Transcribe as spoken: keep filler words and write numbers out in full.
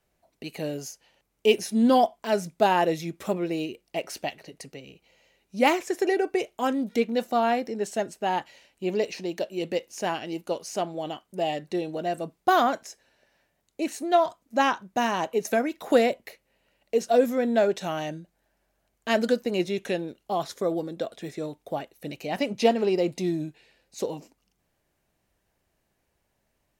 because it's not as bad as you probably expect it to be. Yes, it's a little bit undignified in the sense that you've literally got your bits out and you've got someone up there doing whatever, but it's not that bad. It's very quick. It's over in no time. And the good thing is you can ask for a woman doctor if you're quite finicky. I think generally they do sort of